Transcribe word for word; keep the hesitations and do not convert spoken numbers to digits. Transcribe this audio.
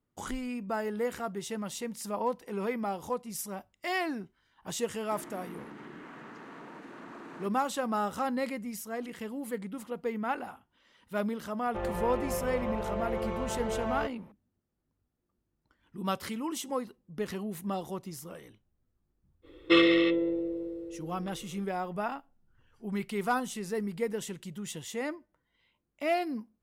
אנוכי בא אליך בשם השם צבאות אלוהי מערכות ישראל אשר חירפת היום. לומר שהמערכה נגד ישראל היא חירוף וגידוף כלפי מעלה, והמלחמה על כבוד ישראל היא מלחמה לקידוש שם שמיים. לעומת חילול שמו בחירוף מערכות ישראל. שורה מאה שישים וארבע, ומכיוון שזה מגדר של קידוש השם, אין